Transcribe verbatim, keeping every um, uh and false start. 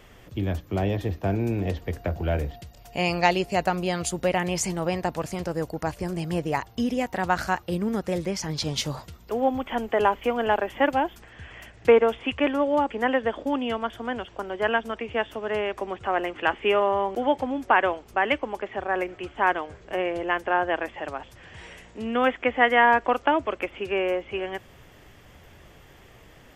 y las playas están espectaculares. En Galicia también superan ese noventa por ciento de ocupación de media. Iria trabaja en un hotel de Sanxenxo. Hubo mucha antelación en las reservas, pero sí que luego a finales de junio más o menos, cuando ya las noticias sobre cómo estaba la inflación, hubo como un parón, ¿vale? Como que se ralentizaron eh, la entrada de reservas. No es que se haya cortado porque sigue siguen